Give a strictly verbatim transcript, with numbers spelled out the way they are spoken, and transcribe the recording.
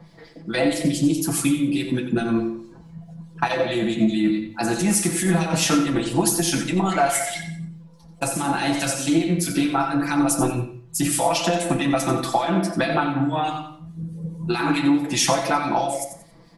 wenn ich mich nicht zufrieden gebe mit einem halblebigen Leben. Also dieses Gefühl hatte ich schon immer. Ich wusste schon immer, dass, dass man eigentlich das Leben zu dem machen kann, was man sich vorstellt, von dem, was man träumt, wenn man nur lang genug die Scheuklappen auf